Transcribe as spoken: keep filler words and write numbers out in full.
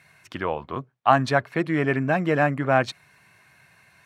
etkili oldu, ancak F E D üyelerinden gelen güvercin